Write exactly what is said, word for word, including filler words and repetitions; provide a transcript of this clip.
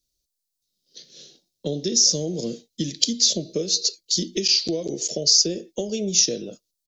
En décembre, il quitte son poste qui échoit au Français Henri Michel.